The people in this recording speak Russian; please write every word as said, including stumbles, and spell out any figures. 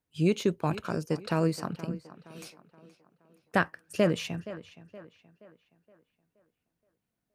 YouTube podcasts that tell you something. Так, следующее.